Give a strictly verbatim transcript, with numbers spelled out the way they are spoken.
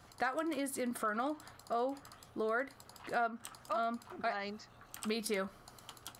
That one is infernal. Oh, Lord. Um, oh, um, I'm blind. I, me too.